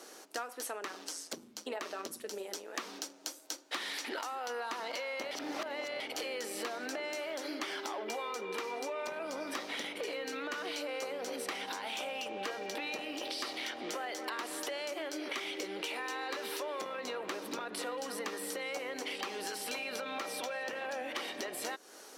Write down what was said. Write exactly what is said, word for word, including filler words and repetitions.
Dance with someone else. He never danced with me anyway. And all I am is a man. I want the world in my hands. I hate the beach, but I stand in California with my toes in the sand. Use the sleeves of my sweater. That's how